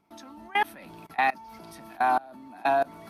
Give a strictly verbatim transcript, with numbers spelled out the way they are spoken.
terrific at um, uh,